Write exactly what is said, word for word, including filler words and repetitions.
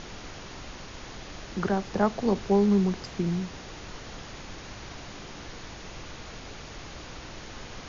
граф дракула полный мультфильм